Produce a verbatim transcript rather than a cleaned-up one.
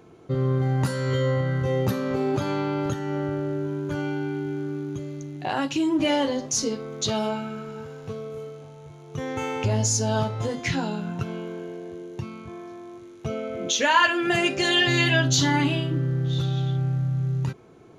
I can get a tip jar, gas up the car, try to make a little change